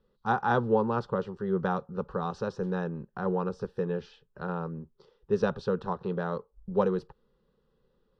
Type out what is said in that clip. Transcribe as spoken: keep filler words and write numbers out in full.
I, I have one last question for you about the process, and then I want us to finish um, this episode talking about what it was